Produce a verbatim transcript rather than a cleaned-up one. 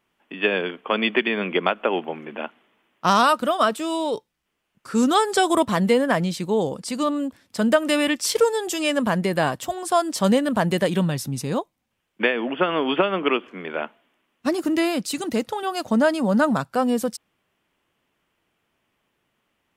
이제 건의드리는 게 맞다고 봅니다. 아, 그럼 아주 근원적으로 반대는 아니시고 지금 전당대회를 치르는 중에는 반대다, 총선 전에는 반대다 이런 말씀이세요? 네, 우선은 우선은 그렇습니다. 아니 근데 지금 대통령의 권한이 워낙 막강해서